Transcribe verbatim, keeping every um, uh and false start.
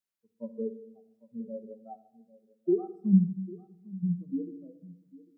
for corporations, talking about that. There are some, there are some things on the other side.